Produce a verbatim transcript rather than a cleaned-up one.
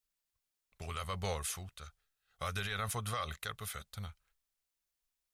Båda var barfota och hade redan fått valkar på fötterna.